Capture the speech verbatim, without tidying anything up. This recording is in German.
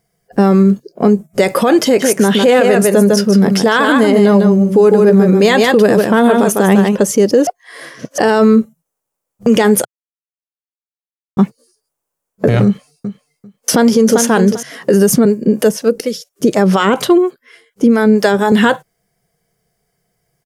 Ähm, und der Kontext Text nachher, wenn es dann, dann zu einer klaren Erinnerung wurde, wurde, wenn man mehr darüber erfahren hat, was da eigentlich passiert ist, ähm, ein ganz also, ja. Das fand ich interessant. Also, dass man, dass wirklich die Erwartung, die man daran hat,